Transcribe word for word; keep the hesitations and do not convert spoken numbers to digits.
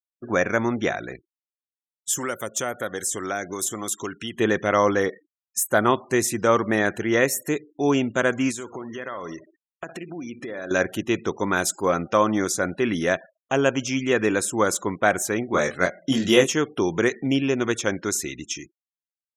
Guerra mondiale. Sulla facciata verso il lago sono scolpite le parole «Stanotte si dorme a Trieste o in paradiso con gli eroi», attribuite all'architetto comasco Antonio Sant'Elia alla vigilia della sua scomparsa in guerra il dieci ottobre millenovecentosedici.